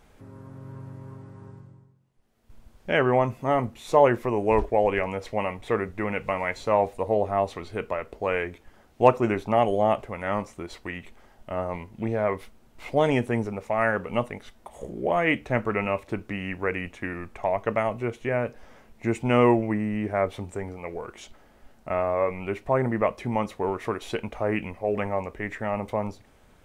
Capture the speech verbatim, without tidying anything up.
Hey everyone, I'm sorry for the low quality on this one. I'm sort of doing it by myself. The whole house was hit by a plague. Luckily there's not a lot to announce this week. Um, we have plenty of things in the fire, but nothing's quite tempered enough to be ready to talk about just yet. Just know we have some things in the works. Um, there's probably going to be about two months where we're sort of sitting tight and holding on the Patreon funds.